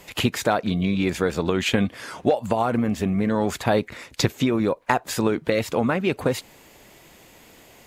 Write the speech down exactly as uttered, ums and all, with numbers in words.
to kickstart your New Year's resolution, what vitamins and minerals take to feel your absolute best, or maybe a question